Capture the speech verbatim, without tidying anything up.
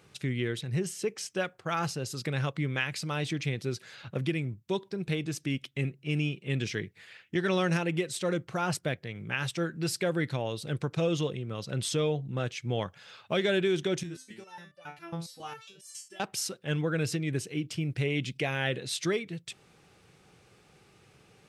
few years, and his six-step process is going to help you maximize your chances of getting booked and paid to speak in any industry. You're going to learn how to get started prospecting, master discovery calls and proposal emails, and so much more. All you got to do is go to the speaker lab dot com slash steps, and we're going to send you this eighteen page guide straight to